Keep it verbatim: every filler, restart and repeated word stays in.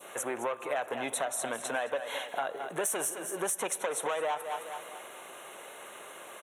as we look at the New Testament tonight. But uh, this is this takes place right after